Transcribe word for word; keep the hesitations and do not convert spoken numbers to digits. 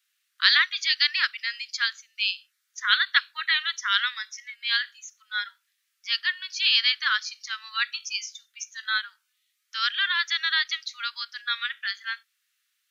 అలాంటి జగన్ని అభినందించాల్సిందే. చాలా తక్కువ టైంలో చాలా మంచి నిర్ణయాలు తీసుకున్నారు. జగన్ నుంచి ఏదైతే ఆశించామో వాటిని చేసి చూపిస్తున్నారు. త్వరలో రాజన్న రాజ్యం చూడబోతున్నామని ప్రజలంతా